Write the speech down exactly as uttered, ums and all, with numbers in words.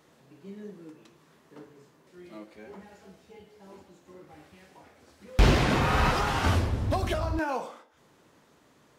the beginning of the movie, there was three. Okay. They have some kid tells the story by campfire. Oh God, no!